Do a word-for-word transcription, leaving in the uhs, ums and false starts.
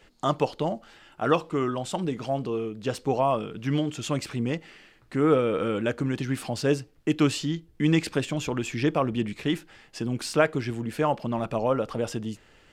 important, alors que l'ensemble des grandes diasporas du monde se sont exprimées, que euh, la communauté juive française est aussi une expression sur le sujet par le biais du C R I F. C'est donc cela que j'ai voulu faire en prenant la parole à travers cette